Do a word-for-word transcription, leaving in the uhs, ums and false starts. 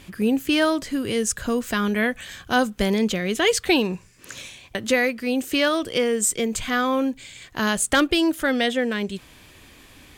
Greenfield, who is co-founder of Ben and Jerry's Ice Cream. Jerry Greenfield is in town uh, stumping for Measure ninety.